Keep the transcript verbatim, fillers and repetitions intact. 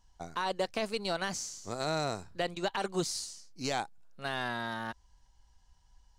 Ah. Ada Kevin Jonas. Ah. Dan juga Argus. Iya. Nah,